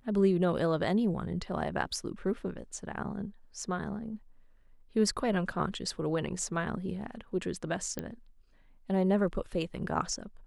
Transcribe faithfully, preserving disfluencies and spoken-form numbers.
"I believe no ill of anyone until I have absolute proof of it," said Alan, smiling. He was quite unconscious what a winning smile he had, which was the best of it. "And I never put faith in gossip.